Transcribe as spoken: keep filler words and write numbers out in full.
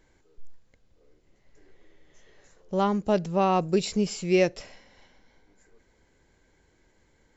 лампа два обычный свет